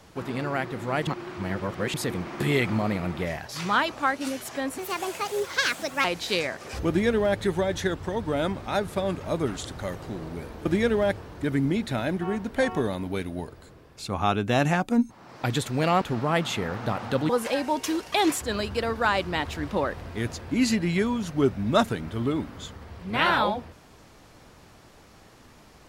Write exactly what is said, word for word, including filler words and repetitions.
With the interactive ride, my corporation saving big money on gas. My parking expenses have been cut in half with rideshare. With the interactive rideshare program, I've found others to carpool with. With the interact, giving me time to read the paper on the way to work. So how did that happen? I just went on to rideshare dot w was able to instantly get a ride match report. It's easy to use with nothing to lose. Now,